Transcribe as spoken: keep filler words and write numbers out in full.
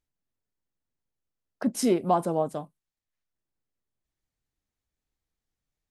그치, 맞아, 맞아.